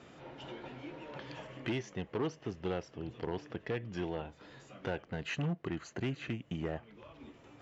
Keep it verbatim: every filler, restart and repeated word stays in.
Песня «Просто здравствуй, просто как дела?» Так начну при встрече я.